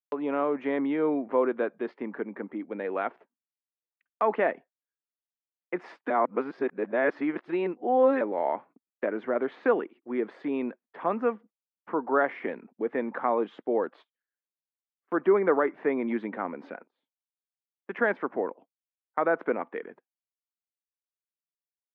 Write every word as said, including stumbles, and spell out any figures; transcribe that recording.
you know, J M U voted that this team couldn't compete when they left. Okay. It's still that we've seen law that is rather silly. We have seen tons of progression within college sports for doing the right thing and using common sense. The transfer portal, how that's been updated.